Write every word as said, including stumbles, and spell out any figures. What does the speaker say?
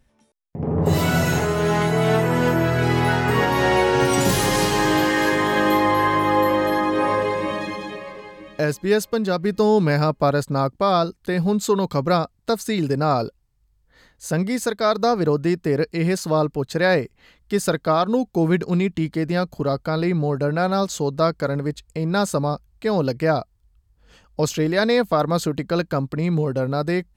S B S Punjabi ਤੋਂ ਮੈਂ ਹਾਂ ਪਾਰਸ ਨਾਗਪਾਲ ਤੇ ਹੁਣ ਸੁਣੋ ਖਬਰਾਂ ਤਫਸੀਲ ਦੇ ਨਾਲ। ਸੰਘੀ ਸਰਕਾਰ ਦਾ ਵਿਰੋਧੀ ਧਿਰ ਇਹ ਸਵਾਲ ਪੁੱਛ ਰਿਹਾ ਹੈ ਕਿ ਸਰਕਾਰ ਨੂੰ ਕੋਵਿਡ ਉੱਨੀ ਟੀਕੇ ਦੀਆਂ ਖੁਰਾਕਾਂ ਲਈ ਮੋਡਰਨਾ ਨਾਲ ਸੌਦਾ ਕਰਨ ਵਿੱਚ ਇੰਨਾ ਸਮਾਂ ਕਿਉਂ ਲੱਗਿਆ। ਆਸਟ੍ਰੇਲੀਆ ਨੇ ਫਾਰਮਾਸਿਊਟੀਕਲ ਕੰਪਨੀ ਮੋਡਰਨਾ ਦੇ